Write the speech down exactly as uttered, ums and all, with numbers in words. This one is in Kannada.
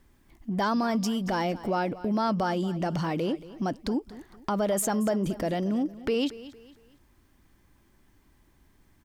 ದಾಮಾಜಿ ಗಾಯಕ್ವಾಡ್ ಉಮಾಬಾಯಿ ದಭಾಡೆ ಮತ್ತು ಅವರ ಸಂಬಂಧಿಕರನ್ನು ಪೇಶ್ವೆಗಳ